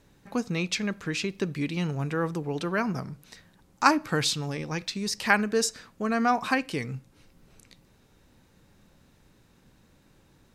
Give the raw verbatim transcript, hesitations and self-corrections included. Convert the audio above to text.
with nature and appreciate the beauty and wonder of the world around them. I personally like to use cannabis when I'm out hiking.